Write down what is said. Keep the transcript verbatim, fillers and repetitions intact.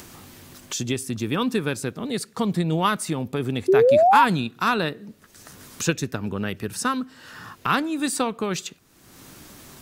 trzydziesty dziewiąty werset, on jest kontynuacją pewnych takich ani, ale przeczytam go najpierw sam. Ani wysokość,